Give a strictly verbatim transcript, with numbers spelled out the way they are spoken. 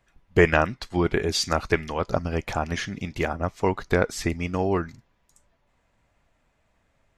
Benannt wurde es nach dem nordamerikanischen Indianervolk der Seminolen.